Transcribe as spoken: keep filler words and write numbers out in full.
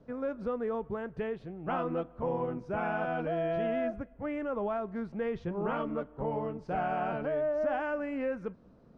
She lives on the old plantation round the Corn Sally. She's the queen of the Wild Goose Nation round the Corn Sally. Sally is a